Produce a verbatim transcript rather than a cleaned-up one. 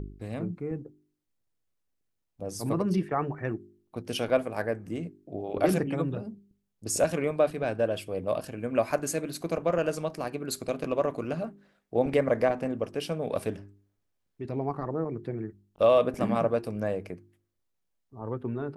فاهم؟ كده. بس طب ما ده فكنت نضيف يا عم وحلو. كنت شغال في الحاجات دي، طب واخر امتى الكلام اليوم ده؟ بقى. بس اخر اليوم بقى في بهدله شويه، اللي هو اخر اليوم لو حد سايب السكوتر بره لازم اطلع اجيب السكوترات اللي بره كلها، واقوم جاي مرجعها تاني البارتيشن وقافلها. بيطلع معاك عربيه ولا بتعمل ايه؟ اه، بيطلع معاه عربيه تمنايه كده. عربيته منها.